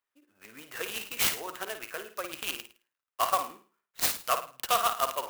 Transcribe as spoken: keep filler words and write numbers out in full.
विविधैः शोधनविकल्पैः अहं स्तब्धः अभवम्।